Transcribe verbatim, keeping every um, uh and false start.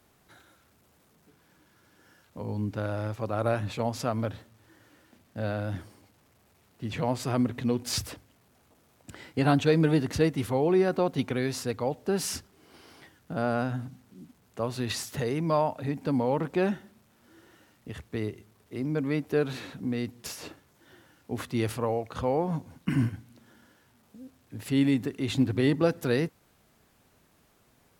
Und äh, von dieser Chance haben wir, äh, die Chance haben wir genutzt. Ihr habt schon immer wieder gesehen, die Folie hier, die Größe Gottes. Äh, das ist das Thema heute Morgen. Ich bin immer wieder mit auf diese Frage gekommen. Viel ist in der Bibel drin.